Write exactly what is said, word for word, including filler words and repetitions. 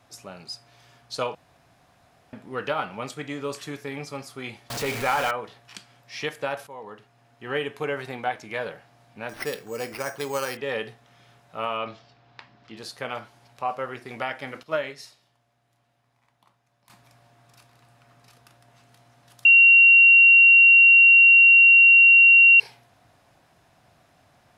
this lens. So we're done. Once we do those two things, once we take that out, shift that forward, you're ready to put everything back together. And that's it. What exactly what I did. Um, you just kind of pop everything back into place.